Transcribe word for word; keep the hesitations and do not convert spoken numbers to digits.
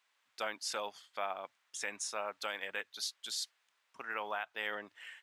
don't self uh, censor, don't edit. Just just put it all out there and